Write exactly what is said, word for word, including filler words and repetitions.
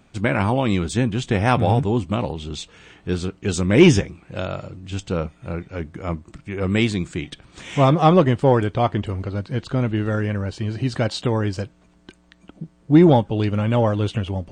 doesn't matter how long he was in, just to have mm-hmm. all those medals is is is amazing. Uh, just a, a, a, a amazing feat. Well, I'm, I'm looking forward to talking to him because it's going to be very interesting. He's, he's got stories that we won't believe, and I know our listeners won't